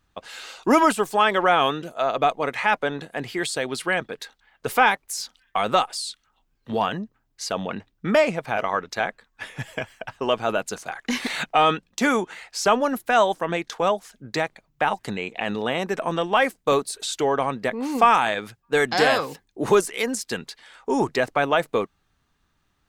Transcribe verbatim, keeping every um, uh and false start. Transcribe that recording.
Rumors were flying around uh, about what had happened, and hearsay was rampant. The facts are thus. One, someone may have had a heart attack. I love how that's a fact. Um, two, someone fell from a twelfth deck balcony and landed on the lifeboats stored on deck Ooh. five. Their death oh. was instant. Ooh, death by lifeboat.